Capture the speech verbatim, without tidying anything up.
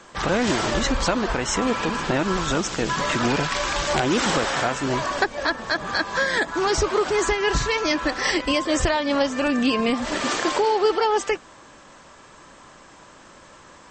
Правильно, здесь вот самый красивый тут, наверное, женская фигура. А они бывают разные. Мой супруг несовершенен, если сравнивать с другими. Какого выбрала с таким?